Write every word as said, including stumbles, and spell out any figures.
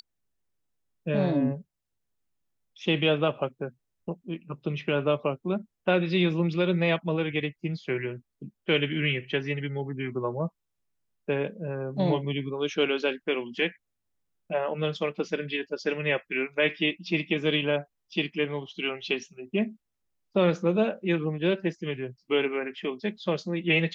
Hmm. Ee, şey biraz daha farklı. Yaptığım iş biraz daha farklı. Sadece yazılımcıların ne yapmaları gerektiğini söylüyorum. Şöyle bir ürün yapacağız, yeni bir mobil uygulama. Ve, e, bu Hmm. mobil uygulamada şöyle özellikler olacak. E, onların sonra tasarımcıyla tasarımını yaptırıyorum. Belki içerik yazarıyla içeriklerini oluşturuyorum içerisindeki. Sonrasında da yazılımcıya teslim ediyorum. Böyle böyle bir şey olacak. Sonrasında yayına